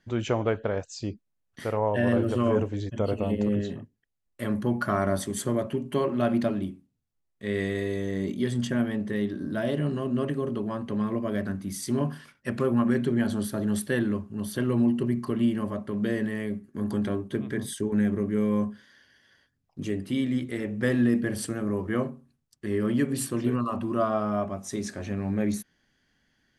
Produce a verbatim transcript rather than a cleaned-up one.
diciamo dai prezzi, però Eh, vorrei lo davvero so, visitare tanto l'isola. perché è un po' cara, sì, soprattutto la vita lì. Eh, io sinceramente il- l'aereo non, non ricordo quanto, ma lo pagai tantissimo. E poi, come ho detto prima, sono stato in ostello, un ostello molto piccolino, fatto bene, ho incontrato tutte Mhm. persone proprio gentili e belle persone proprio. E io ho visto lì Sì. una natura pazzesca, cioè non ho mai visto.